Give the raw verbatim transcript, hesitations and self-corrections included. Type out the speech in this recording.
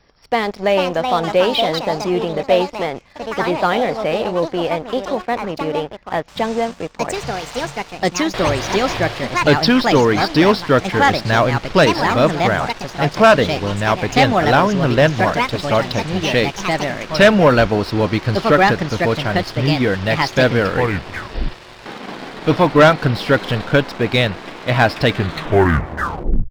spent laying the foundations and building the basement. The designers say it will be an eco-friendly building, as Zhang Yuan reports. A two-story steel structure A two-story steel structure is now in place above ground, and cladding will now begin, allowing the landmark to start taking shape. Ten more levels will be constructed before Chinese New Year next February. Before ground construction could begin, it has taken time.